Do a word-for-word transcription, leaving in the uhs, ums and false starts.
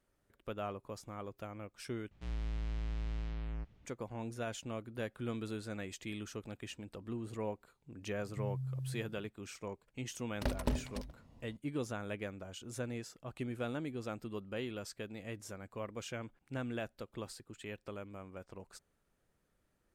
pedálok használatának, sőt, csak a hangzásnak, de különböző zenei stílusoknak is, mint a blues rock, jazz rock, a pszichedelikus rock, instrumentális rock. Egy igazán legendás zenész, aki mivel nem igazán tudott beilleszkedni egy zenekarba sem, nem lett a klasszikus értelemben vett rock.